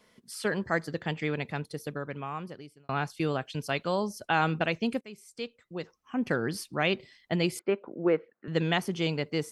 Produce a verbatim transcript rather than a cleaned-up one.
certain parts of the country when it comes to suburban moms, at least in the last few election cycles. Um, but I think if they stick with hunters, right, and they stick with the messaging that this